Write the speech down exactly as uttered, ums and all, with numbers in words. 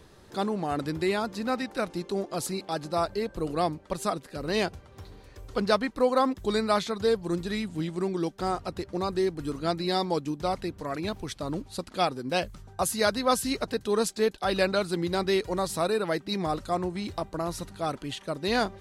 ਨੂੰ ਮਾਣ ਦਿੰਦੇ ਹਾਂ, ਜਿਨ੍ਹਾਂ ਦੀ ਧਰਤੀ ਤੋਂ ਅਸੀਂ ਅੱਜ ਦਾ ਇਹ ਪ੍ਰੋਗਰਾਮ ਪ੍ਰਸਾਰਿਤ ਕਰ ਰਹੇ ਹਾਂ। ਪੰਜਾਬੀ ਪ੍ਰੋਗਰਾਮ ਕੁਲੀਨ ਰਾਸ਼ਟਰ ਦੇ ਵਰੁੰਜਰੀ ਵੀਵਰੁੰਗ ਲੋਕਾਂ ਅਤੇ ਉਹਨਾਂ ਦੇ ਬਜ਼ੁਰਗਾਂ ਦੀਆਂ ਮੌਜੂਦਾ ਤੇ ਪੁਰਾਣੀਆਂ ਪੁਸ਼ਤਾਂ ਨੂੰ ਸਤਿਕਾਰ ਦਿੰਦਾ ਹੈ। ਅਸੀਂ ਆਦੀਵਾਸੀ ਅਤੇ ਟੋਰਸ ਸਟੇਟ ਆਈਲੈਂਡਰ ਜ਼ਮੀਨਾਂ ਦੇ ਉਹਨਾਂ ਸਾਰੇ ਰਵਾਇਤੀ ਮਾਲਕਾਂ ਨੂੰ ਵੀ ਆਪਣਾ ਸਤਿਕਾਰ ਪੇਸ਼ ਕਰਦੇ ਹਾਂ